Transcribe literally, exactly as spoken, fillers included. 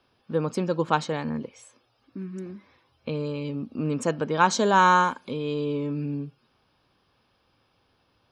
ומוצאים את הגופה של אנליס. Mm-hmm. נמצאת בדירה שלה,